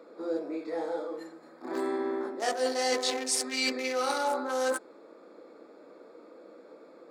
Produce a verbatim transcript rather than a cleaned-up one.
put me down. I'll never let you sweep me off my